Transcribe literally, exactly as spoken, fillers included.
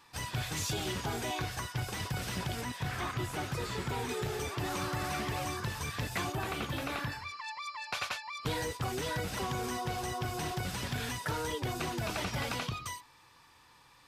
尻尾で挨拶してるのかわいいなにゃんこにゃんこ恋の物語